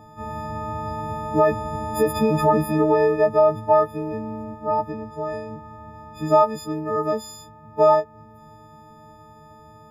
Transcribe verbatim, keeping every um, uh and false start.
Like fifteen, twenty feet away, that dog's barking and rocking and playing. She's obviously nervous, but